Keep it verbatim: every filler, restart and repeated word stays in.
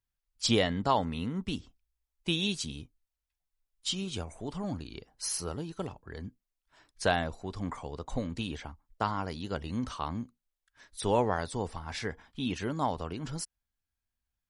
捡到冥币第一集。犄角胡同里死了一个老人，在胡同口的空地上搭了一个灵堂。昨晚做法事，一直闹到凌晨四